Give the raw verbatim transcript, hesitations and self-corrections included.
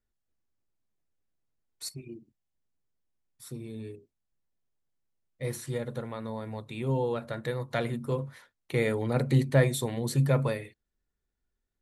Sí, sí. Es cierto, hermano, emotivo, bastante nostálgico que un artista y su música, pues,